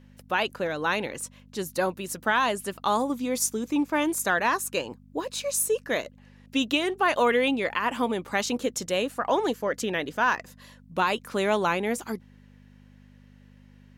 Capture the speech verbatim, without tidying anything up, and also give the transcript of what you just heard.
Fight clear aligners. Just don't be surprised if all of your sleuthing friends start asking, what's your secret? Begin by ordering your at-home impression kit today for only fourteen ninety-five. Byte clear aligners are